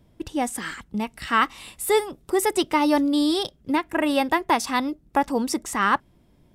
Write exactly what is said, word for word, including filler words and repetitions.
วิทยาศาสตร์นะคะซึ่งพฤศจิกายนนี้นักเรียนตั้งแต่ชั้นประถมศึกษา